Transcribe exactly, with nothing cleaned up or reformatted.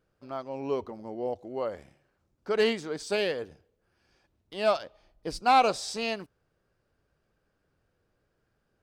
I'm not going to look, I'm going to walk away. Could have easily said, you know, it's not a sin